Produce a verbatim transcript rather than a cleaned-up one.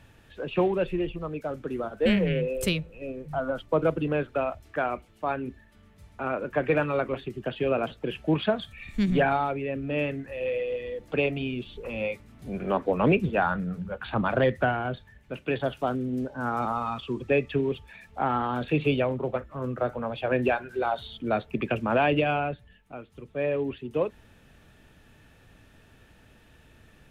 això ho decideix una mica el privat, eh? Mm, sí. eh, eh els quatre primers de, que fan eh, que queden a la classificació de les tres curses. Mm-hmm. Hi ha, evidentment, eh, premis eh, no econòmics, hi ha samarretes, després es fan eh, sortejos, eh, sí, sí, hi ha un, un reconeixement, hi ha les, les típiques medalles, els trofeus i tot.